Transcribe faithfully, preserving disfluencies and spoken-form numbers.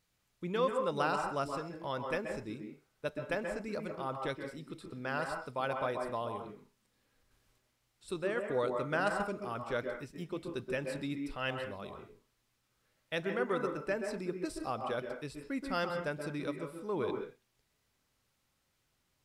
We know from the last lesson on density that the density of an object is equal to the mass divided by its volume. So therefore, the mass of an object is equal to the density times volume. And remember that the density of this object is three times the density of the fluid.